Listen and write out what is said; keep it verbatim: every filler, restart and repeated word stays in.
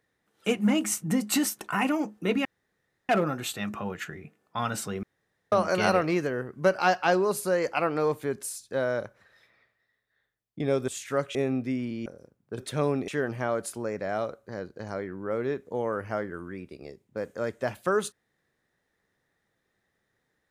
It makes it just I don't maybe I don't understand poetry, honestly. Well, and I don't it. either. But I I will say I don't know if it's uh you know the structure in the uh, the tone sure and how it's laid out, has, how you wrote it or how you're reading it. But like that first